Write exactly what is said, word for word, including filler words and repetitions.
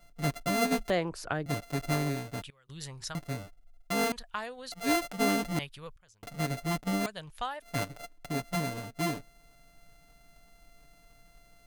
Thanks, I get that you are losing something, and I was going to make you a present. More than five...